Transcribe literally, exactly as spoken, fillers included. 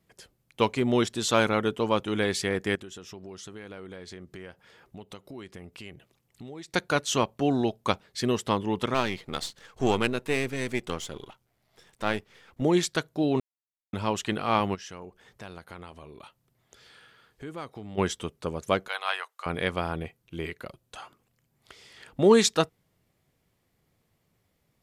Toki muistisairaudet ovat yleisiä ja tietyissä suvuissa vielä yleisimpiä, mutta kuitenkin. Muista katsoa pullukka, sinusta on tullut raihnas, huomenna T V Vitosella. Tai muista kuunnella hauskin aamushow tällä kanavalla. Hyvä kun muistuttavat, vaikka en aiokkaan evääni liikauttaa. Muista